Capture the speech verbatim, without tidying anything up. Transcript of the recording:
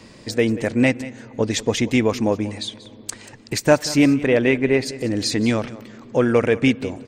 de Internet o dispositivos móviles. Estad siempre alegres en el Señor. Os lo repito,